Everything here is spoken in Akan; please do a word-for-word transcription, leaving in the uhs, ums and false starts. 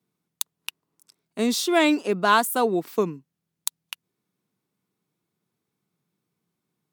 Nhwiren ebaasa wɔ fam.